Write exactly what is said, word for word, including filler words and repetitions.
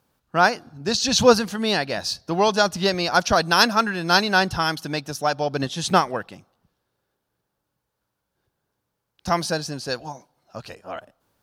Right? This just wasn't for me, I guess. The world's out to get me. I've tried nine hundred ninety-nine times to make this light bulb, and it's just not working. Thomas Edison said, well, okay, all right.